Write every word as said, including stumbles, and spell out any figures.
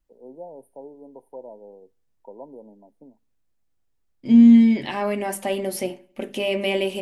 Ella está viviendo fuera de Colombia, me imagino. Mm, ah, bueno, hasta ahí no sé, porque me alejé